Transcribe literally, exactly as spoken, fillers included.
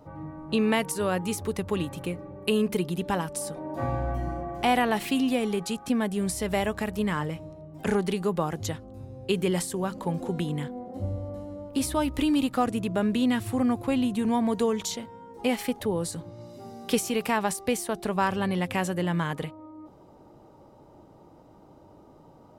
in mezzo a dispute politiche e intrighi di palazzo. Era la figlia illegittima di un severo cardinale, Rodrigo Borgia, e della sua concubina. I suoi primi ricordi di bambina furono quelli di un uomo dolce e affettuoso, che si recava spesso a trovarla nella casa della madre.